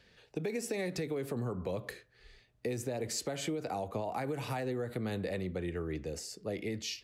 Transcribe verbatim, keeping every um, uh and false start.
The biggest thing I take away from her book is that, especially with alcohol, I would highly recommend anybody to read this. Like, it's